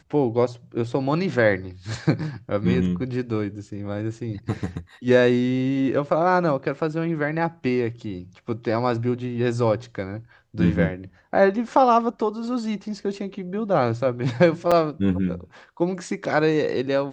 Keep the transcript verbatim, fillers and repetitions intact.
Pô, eu gosto, eu sou Mono Inverne. É meio Uhum. de doido, assim, mas assim. E aí eu falo, ah, não, eu quero fazer um Inverne A P aqui. Tipo, tem umas build exótica, né? Do Uhum. Inverne. Aí ele falava todos os itens que eu tinha que buildar, sabe? Aí eu falava, Uhum. como que esse cara, ele é o